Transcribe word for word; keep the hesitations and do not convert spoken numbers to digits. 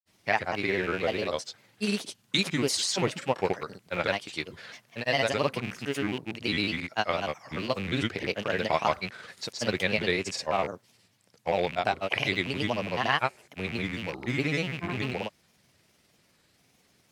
happy or anybody else. E Q is so much more important than I Q. And as I'm looking through the uh, local newspaper and they're talking, some of the candidates are all about, hey, we need more math, we need more reading, we need more